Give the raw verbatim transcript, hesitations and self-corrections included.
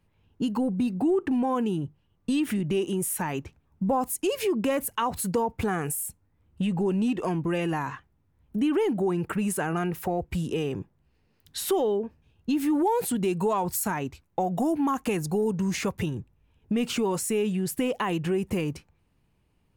e go be good money if you dey inside, but if you get outdoor plans, you go need umbrella. The rain go increase around four p m So, if you want to dey go outside or go market go do shopping, make sure say you stay hydrated.